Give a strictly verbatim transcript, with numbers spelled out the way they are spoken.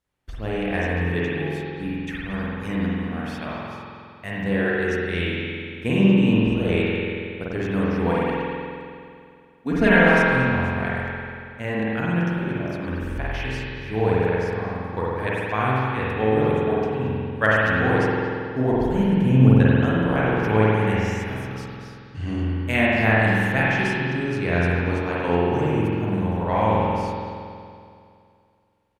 play as individuals, we turn in on ourselves. And there is a game being played, but there's no joy in it. We played our last game on Friday, and I'm going to tell you about some infectious joy that I saw on the court. I had five kids, well really fourteen freshman boys, who were playing the game with an unbridled joy and a selflessness. Mm-hmm. And that infectious enthusiasm was like a wave coming over all of us.